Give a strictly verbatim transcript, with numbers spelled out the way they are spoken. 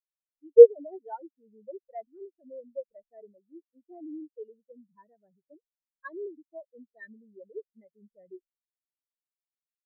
ఇటీవల రాయ్ టీవీలో ప్రధాన సమయంలో ప్రసారమయ్యే Italian television ధారావాహికం an medico in ఫ్యామిలీయలో నటించాడు.